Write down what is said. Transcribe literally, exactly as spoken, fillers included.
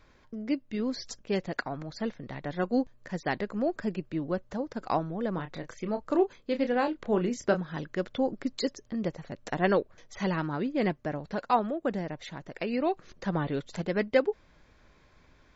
ግቢ ውስጥ የተቃውሞ ሰልፍ እንዳደረጉ ከዛ ደግሞ ከግቢው ወጥተው ተቃውሞ ለማድረግ ሲሞክሩ የፌዴራል ፖሊስ በመሃል ገብቶ ግጭት እንደተፈጠረ ነው። ሰላማዊ የነበረው ተቃውሞ ወደ ረብሻ ተቀይሮ ተማሪዎች ተደበደቡ።